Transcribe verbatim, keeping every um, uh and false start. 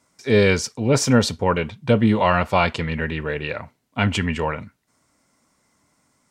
is listener-supported W R F I Community Radio. I'm Jimmy Jordan.